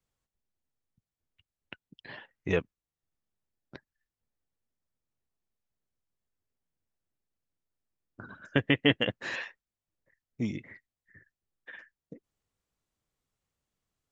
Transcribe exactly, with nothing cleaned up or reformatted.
Yep.